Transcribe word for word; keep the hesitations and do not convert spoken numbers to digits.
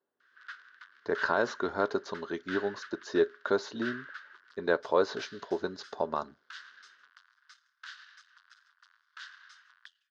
Der Kreis gehörte zum Regierungsbezirk Köslin in der preußischen Provinz Pommern.